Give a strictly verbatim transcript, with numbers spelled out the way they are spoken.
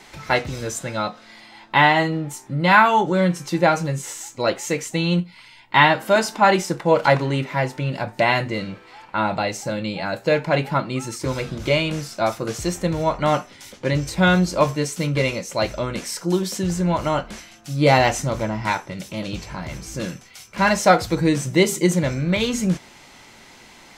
hyping this thing up. And now we're into two thousand sixteen, and first-party support, I believe, has been abandoned uh, by Sony. Uh, third-party companies are still making games uh, for the system and whatnot, but in terms of this thing getting its like own exclusives and whatnot, yeah, that's not gonna happen anytime soon. Kinda sucks because this is an amazing